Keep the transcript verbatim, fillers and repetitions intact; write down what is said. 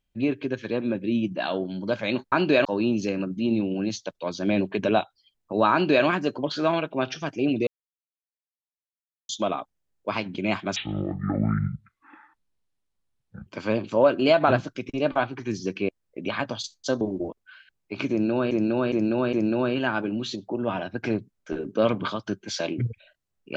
غير كده في ريال مدريد او مدافعين عنده يعني قويين زي مالديني ونيستا بتوع زمان وكده، لا هو عنده يعني واحد زي كوبارسي ده عمرك ما هتشوف هتلاقيه مدافع نص ملعب، واحد جناح مثلا. انت فاهم؟ فهو لعب على فكره ايه، لعب على فكره الذكاء، دي هتحسب له. فكره ان هو ان هو ان هو ان هو يلعب الموسم كله على فكره ضرب خط التسلل.